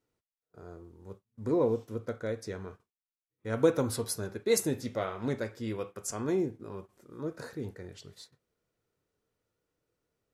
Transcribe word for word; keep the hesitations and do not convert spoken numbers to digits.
Вот была вот, вот такая тема. И об этом, собственно, эта песня, типа, мы такие вот пацаны. Вот. Ну, это хрень, конечно, все.